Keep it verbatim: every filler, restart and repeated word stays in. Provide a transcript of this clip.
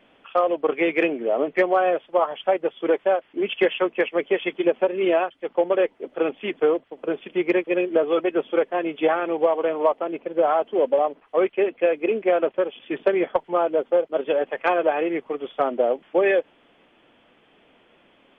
خاڵ و بڕگەی گرنگدا. من پێم وایە سبا هەشتای دەستورەکە هیچ کێشە و کێشمەکێشێکی لەسەر نییە کە کۆمەڵێک پرەنسیپە و پرەنسیپی گرنگ گرنگ لە زۆربەی دەستورەکانی جیهان و با بڵێن وڵاتانی تردا هاتووە، بەڵام ئەوەی کە گرنگە لەسەر سیستەمی حکومە لەسەر مەرجەعیەتەکانە لە هەرێمی کوردستاندا. بۆیە